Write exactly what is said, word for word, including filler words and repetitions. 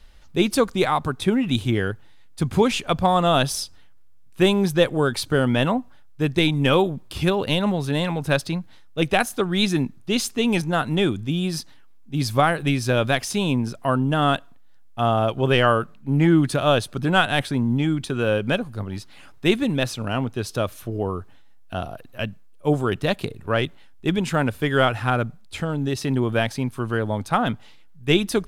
They took the opportunity here to push upon us things that were experimental, that they know kill animals in animal testing. Like, that's the reason this thing is not new. These these vi- these uh, vaccines are not, uh, well, they are new to us, but they're not actually new to the medical companies. They've been messing around with this stuff for uh, a, over a decade, right? They've been trying to figure out how to turn this into a vaccine for a very long time. They took